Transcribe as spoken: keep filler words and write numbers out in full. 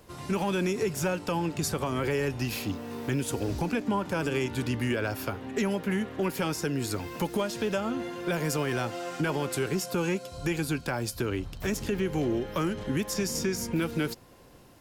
Une randonnée exaltante qui sera un réel défi. Mais nous serons complètement encadrés du début à la fin. Et en plus, on le fait en s'amusant. Pourquoi je pédale? La raison est là. Une aventure historique, des résultats historiques. Inscrivez-vous au un huit six six neuf neuf